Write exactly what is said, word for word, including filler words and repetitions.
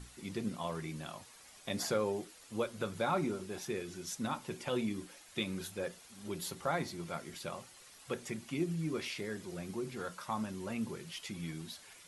that you didn't already know. And so what the value of this is, is not to tell you things that would surprise you about yourself, but to give you a shared language or a common language to use